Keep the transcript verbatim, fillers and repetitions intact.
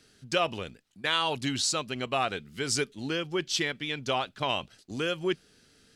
Dublin, now do something about it. Visit live with champion dot com. Live with